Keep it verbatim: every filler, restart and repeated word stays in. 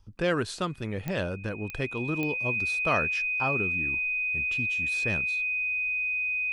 There is something ahead that will take a little of the starch out of you and teach you sense.